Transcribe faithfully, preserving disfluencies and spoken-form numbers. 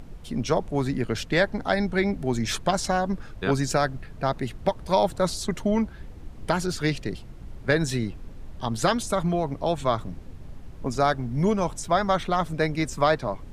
einen Job, wo sie ihre Stärken einbringen, wo sie Spaß haben, ja. wo sie sagen, da habe ich Bock drauf, das zu tun. Das ist richtig. Wenn Sie am Samstagmorgen aufwachen und sagen, nur noch zweimal schlafen, dann geht's weiter.